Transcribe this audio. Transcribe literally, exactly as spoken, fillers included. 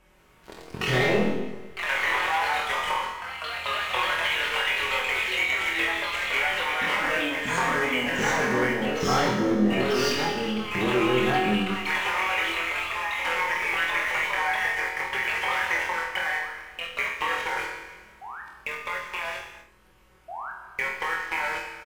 Okay. My goodness. What really happened?